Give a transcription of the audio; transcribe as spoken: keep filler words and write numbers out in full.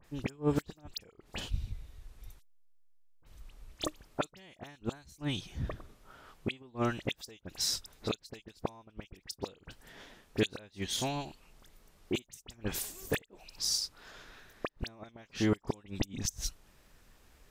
and go over to lab coat. Okay, and lastly, we will learn if statements. So let's take this bomb and make it explode. Because as you saw, it kind of fails. Now I'm actually recording these